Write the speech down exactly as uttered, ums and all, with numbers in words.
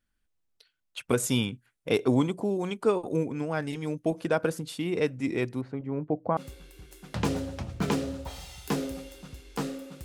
Tipo assim, é, o único, única, um, num anime um pouco que dá pra sentir é, de, é do Seung um pouco com a